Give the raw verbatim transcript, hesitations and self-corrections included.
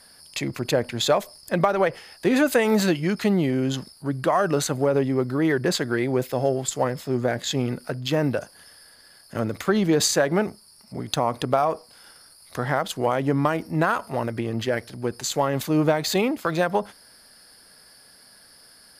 to protect yourself. And by the way, these are things that you can use regardless of whether you agree or disagree with the whole swine flu vaccine agenda. Now, in the previous segment, we talked about perhaps why you might not want to be injected with the swine flu vaccine. For example,